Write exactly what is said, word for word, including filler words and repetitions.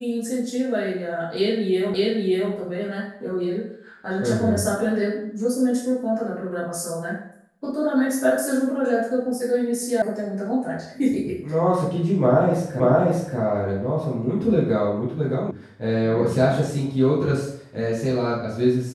incentiva ele, a, ele e eu, ele e eu também, né? Eu e ele, a gente uhum. ia começar a aprender justamente por conta da programação, né? Futuramente espero que seja um projeto que eu consiga iniciar, eu tenho muita vontade. Nossa, que demais, demais, cara. Nossa, muito legal, muito legal. É, você acha assim que outras, é, sei lá, às vezes